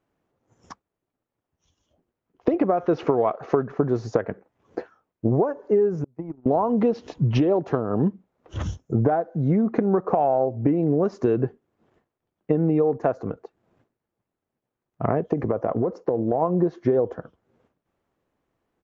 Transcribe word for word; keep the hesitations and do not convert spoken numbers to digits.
Think about this for what for for just a second. What is the longest jail term that you can recall being listed in the Old Testament? All right, think about that. What's the longest jail term?